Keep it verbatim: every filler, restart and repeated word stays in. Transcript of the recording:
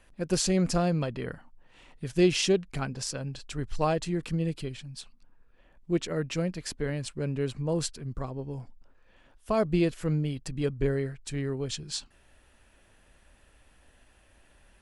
At the same time, my dear, if they should condescend to reply to your communications, which our joint experience renders most improbable, far be it from me to be a barrier to your wishes.